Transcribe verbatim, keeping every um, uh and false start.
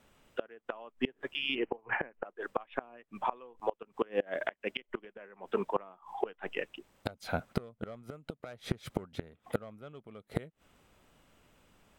তাদের দাওয়াত দিয়ে থাকি এবং তাদের বাসায় ভালো মতন করে একটা গেট টুগেদারের মতন করা হয়ে থাকে আর কি। আচ্ছা, তো রমজান তো প্রায় শেষ পর্যায়ে, রমজান উপলক্ষে